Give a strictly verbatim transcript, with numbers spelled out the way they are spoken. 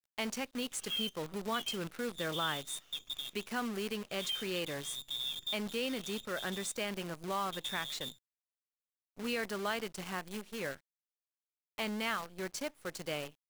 and techniques to people who want to improve their lives, become leading-edge creators, and gain a deeper understanding of law of attraction. We are delighted to have you here. And now, your tip for today.